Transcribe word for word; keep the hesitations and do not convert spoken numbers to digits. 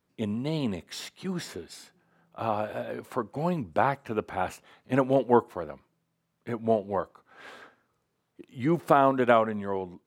inane excuses uh, for going back to the past, and it won't work for them. It won't work. You found it out in your old,